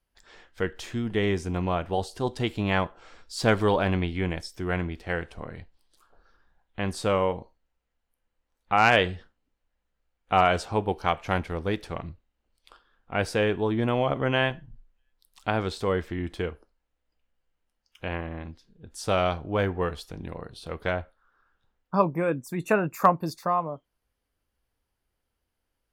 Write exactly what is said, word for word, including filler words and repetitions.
for two days in the mud while still taking out several enemy units through enemy territory. And so I, uh, as Hobocop trying to relate to him, I say, well, you know what, Renee? I have a story for you too. And it's uh, way worse than yours, okay? Oh, good. So he's trying to trump his trauma.